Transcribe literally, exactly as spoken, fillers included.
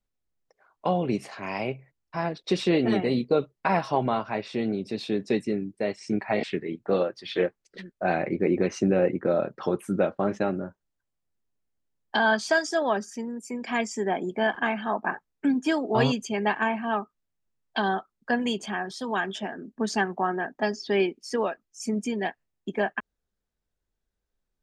哦，理财，它这是你的对，一个爱好吗？还是你就是最近在新开始的一个，就是呃一个一个新的一个投资的方向呢？呃，算是我新新开始的一个爱好吧。嗯，就我哦以前的爱好，呃，跟理财是完全不相关的，但所以是我新进的一个